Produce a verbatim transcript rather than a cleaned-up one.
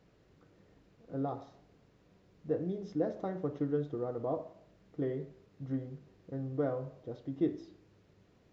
alas that means less time for children to run about play dream and well just be kids